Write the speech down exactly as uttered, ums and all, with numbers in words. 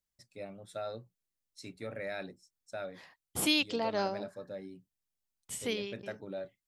que han usado sitios reales, ¿sabes? Sí, Y yo tomarme la claro, foto allí. Sería sí. espectacular.